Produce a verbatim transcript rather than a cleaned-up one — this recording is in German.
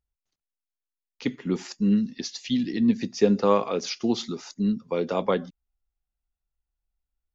Kipplüften ist viel ineffizienter als Stoßlüften, weil dabei die